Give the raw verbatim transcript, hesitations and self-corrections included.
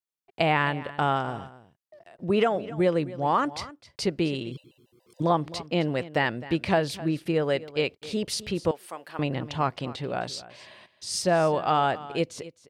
And uh, we don't really want to be lumped in with them because we feel it, it keeps people from coming and talking to us. So uh, it's